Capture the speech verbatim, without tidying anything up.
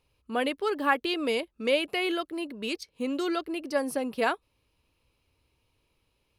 मणिपुर घाटीमे मेईतेई लोकनिक बीच हिन्दूलोकनिक जनसङ्ख्या